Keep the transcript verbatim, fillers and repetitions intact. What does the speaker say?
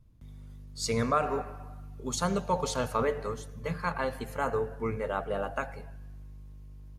Sin embargo, usando pocos alfabetos deja al cifrado vulnerable al ataque.